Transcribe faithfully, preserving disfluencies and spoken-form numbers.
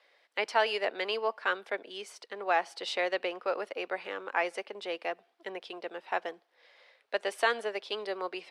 I tell you that many will come from east and west to share the banquet with Abraham, Isaac, and Jacob in the kingdom of heaven. But the sons of the kingdom will be